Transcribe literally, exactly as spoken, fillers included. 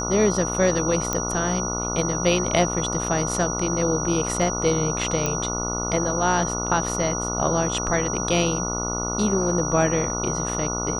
There is a further waste of time and the vain efforts to find something that will be accepted in exchange, and the loss offsets a large part of the gain, even when the barter is effected.